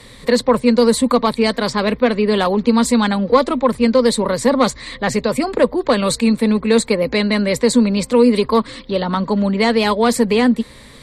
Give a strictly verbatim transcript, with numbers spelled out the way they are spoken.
tres por ciento de su capacidad tras haber perdido en la última semana un cuatro por ciento de sus reservas. La situación preocupa en los quince núcleos que dependen de este suministro hídrico y en la Mancomunidad de Aguas de Antiguo.